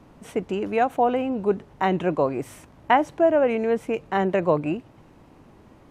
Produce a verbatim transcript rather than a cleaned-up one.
City, we are following good andragogies. As per our university andragogy,